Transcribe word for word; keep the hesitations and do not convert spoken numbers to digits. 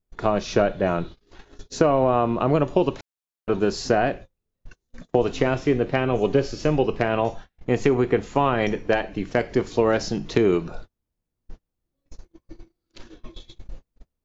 cause shutdown. So um, I'm going to pull the panel out of this set, pull the chassis in the panel, we'll disassemble the panel, and see if we can find that defective fluorescent tube.